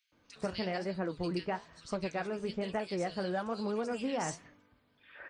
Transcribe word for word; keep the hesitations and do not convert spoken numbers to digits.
General de Salud Pública, José Carlos Vicente, al que ya saludamos. Muy buenos días.